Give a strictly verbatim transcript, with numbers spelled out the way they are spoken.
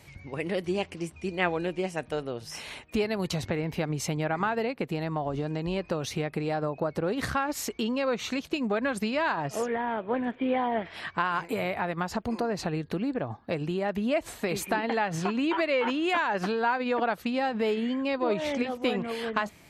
Buenos días, Cristina. Buenos días a todos. Tiene mucha experiencia mi señora madre, que tiene mogollón de nietos y ha criado cuatro hijas. Ingeborg Schlichting, buenos días. Hola, buenos días. Ah, eh, además, a punto de salir tu libro. El día diez está en las librerías la biografía de Ingeborg bueno, Schlichting. Bueno, bueno.